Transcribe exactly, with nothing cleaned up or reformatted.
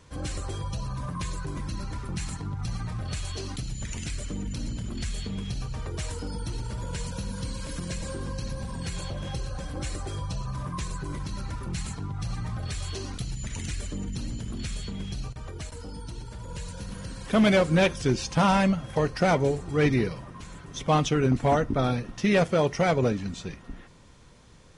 Coming up next is Time for Travel Radio, sponsored in part by T F L Travel Agency.